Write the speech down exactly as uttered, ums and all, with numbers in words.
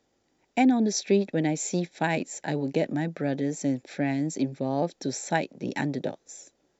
and on the street when I see fights I will get my brothers and friends involved to side the underdogs